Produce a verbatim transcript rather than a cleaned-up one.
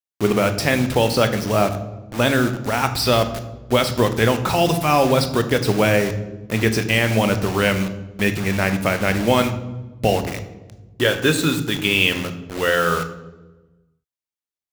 with about ten, twelve seconds left. Leonard wraps up Westbrook. They don't call the foul. Westbrook gets away and gets an and one at the rim, making it ninety-five ninety-one. Ball game. Yeah, this is the game where